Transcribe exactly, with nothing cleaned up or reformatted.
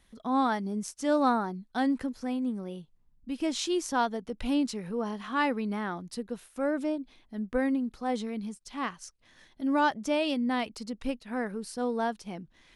On and still on, uncomplainingly, because she saw that the painter who had high renown took a fervent and burning pleasure in his task, and wrought day and night to depict her who so loved him,